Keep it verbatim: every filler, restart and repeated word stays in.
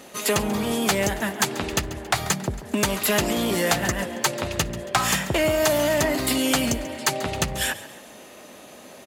taumia, nitalia eti